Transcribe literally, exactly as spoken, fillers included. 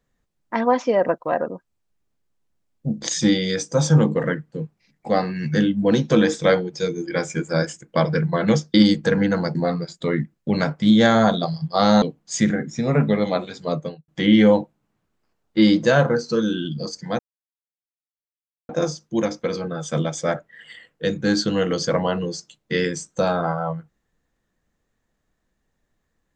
Algo así de recuerdo. Sí, estás en lo correcto. Cuando el bonito les trae muchas desgracias a este par de hermanos y termina matando, estoy una tía, la mamá, si, re- si no recuerdo mal, les mata un tío y ya el resto de los que matas, puras personas al azar. Entonces uno de los hermanos está